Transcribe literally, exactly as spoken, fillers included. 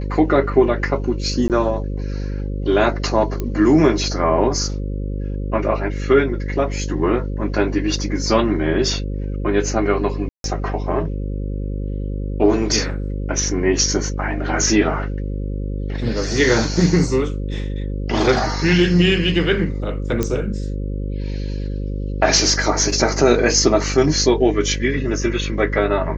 Coca-Cola Cappuccino, Laptop, Blumenstrauß und auch ein Föhn mit Klappstuhl und dann die wichtige Sonnenmilch. Und jetzt haben wir auch noch einen Wasserkocher. Und ja. als nächstes ein Rasierer. Ein Rasierer? So. Ich habe das Gefühl, irgendwie wir gewinnen. Kann das sein? Es ist krass. Ich dachte, es ist so nach fünf so, oh, wird schwierig und jetzt sind wir schon bei keine Ahnung.